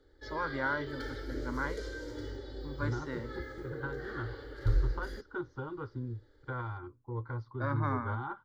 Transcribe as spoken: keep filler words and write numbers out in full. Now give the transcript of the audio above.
Só a viagem, outras coisas a mais? Não vai Nada, ser? Na verdade, não. Eu tô só descansando, assim, pra colocar as coisas uhum. no lugar.